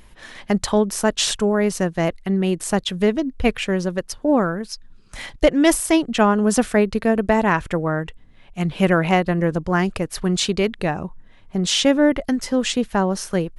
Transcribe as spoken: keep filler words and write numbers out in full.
and told such stories of it and made such vivid pictures of its horrors that Miss Saint John was afraid to go to bed afterward, and hid her head under the blankets when she did go, and shivered until she fell asleep.